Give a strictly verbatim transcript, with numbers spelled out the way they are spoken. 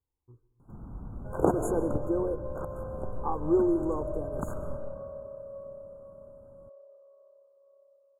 I'm excited to do it. I really love Dennis.